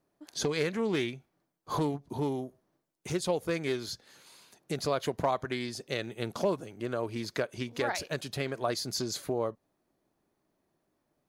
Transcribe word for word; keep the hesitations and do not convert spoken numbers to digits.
So Andrew Lee, who who his whole thing is intellectual properties and, and clothing. You know, he's got he gets right. entertainment licenses for